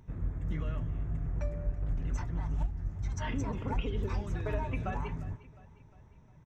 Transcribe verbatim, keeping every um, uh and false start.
이거요. 이게 마지막. 아니, porque yo soy súper antipática.